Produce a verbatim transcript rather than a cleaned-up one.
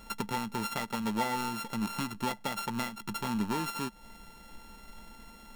The Panthers take on the Warriors, and a huge blockbuster match between the Roosters